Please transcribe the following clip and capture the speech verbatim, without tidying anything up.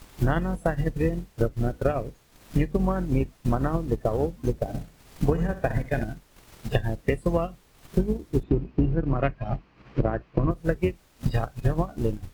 नाना साहेब रेन रघुनाथ राव ᱧᱩᱛᱩᱢᱟᱱ ᱢᱤᱫ ᱢᱟᱱᱟᱣ ᱞᱮᱠᱟᱣ ᱞᱮᱠᱟ ᱵᱚᱭᱦᱟ ᱛᱟᱦᱮᱸ ᱠᱟᱱᱟ ᱡᱟᱦᱟᱸᱭ ᱯᱮᱥᱳᱣᱟ ᱦᱩᱲᱩ ᱩᱥᱩᱞ ᱩᱭᱦᱟᱹᱨ ᱢᱟᱨᱟᱴᱷᱟ ᱨᱟᱡᱽ ᱯᱚᱱᱚᱛ ᱞᱟᱹᱜᱤᱫ ᱡᱷᱟᱜ ᱡᱷᱟᱣᱟᱜ ᱞᱮᱱᱟ।